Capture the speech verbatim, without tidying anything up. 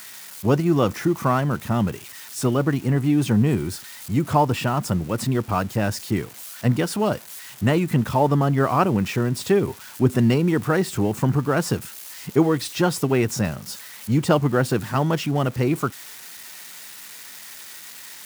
Whether you love true crime or comedy, celebrity interviews or news, you call the shots on what's in your podcast queue. And guess what? Now you can call them on your auto insurance too, with the Name Your Price tool from Progressive. It works just the way it sounds. You tell Progressive how much you want to pay for...